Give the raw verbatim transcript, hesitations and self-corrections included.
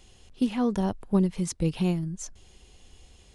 He held up one of his big hands.